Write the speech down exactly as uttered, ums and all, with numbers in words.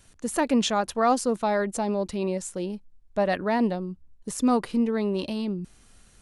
The second shots were also fired simultaneously, but at random, the smoke hindering the aim.